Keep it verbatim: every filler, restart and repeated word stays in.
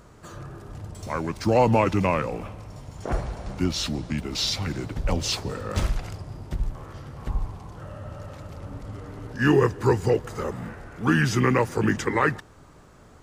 I withdraw my denial. This will be decided elsewhere. You have provoked them. Reason enough for me to like